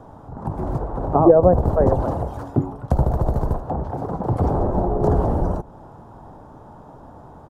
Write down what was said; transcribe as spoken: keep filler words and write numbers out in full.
Aa. Yavaş yavaş.